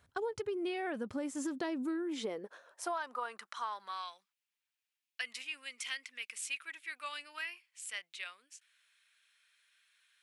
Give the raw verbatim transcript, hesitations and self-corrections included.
I want to be near the places of diversion, so I'm going to Pall Mall. And do you intend to make a secret of your going away? Said Jones.